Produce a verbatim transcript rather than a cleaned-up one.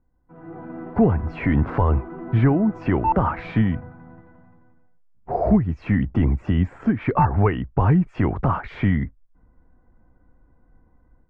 冠群芳柔酒大师，汇聚顶级四十二位白酒大师。